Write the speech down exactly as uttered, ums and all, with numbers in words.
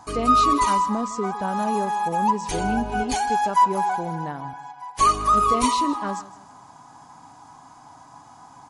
Attention Asma Sultana, your phone is ringing. Please pick up your phone now. Attention Asma.